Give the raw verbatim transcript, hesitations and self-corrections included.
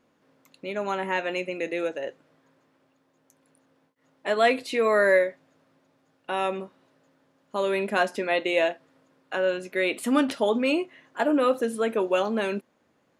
You don't want to have anything to do with it. I liked your um, Halloween costume idea. I thought it was great. Someone told me, I don't know if this is like a well-known